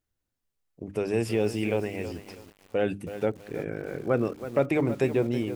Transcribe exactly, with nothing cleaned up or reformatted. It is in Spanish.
Entonces sí o sí lo necesito. Pero el TikTok, eh, bueno, prácticamente yo ni,